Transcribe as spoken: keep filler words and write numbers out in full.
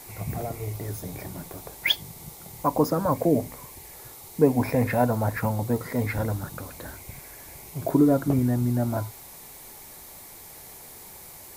ngaphakamile ezinhle madoda. Makhosi amakhulu. Bekuhle njalo majongo, bekuhle njalo madoda. Ngikhulula kumina mina mama.